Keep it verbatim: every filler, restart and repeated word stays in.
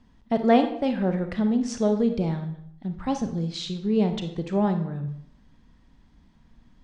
At length they heard her coming slowly down, and presently she re-entered the drawing-room.